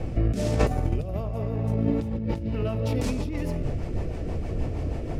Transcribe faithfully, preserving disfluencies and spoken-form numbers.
Love, love changes.